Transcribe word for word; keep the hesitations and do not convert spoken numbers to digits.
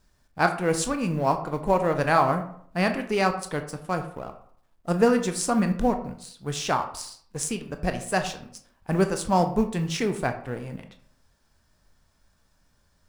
After a swinging walk of a quarter of an hour, I entered the outskirts of Fifewell, a village of some importance, with shops, the seat of the petty sessions, and with a small boot and shoe factory in it.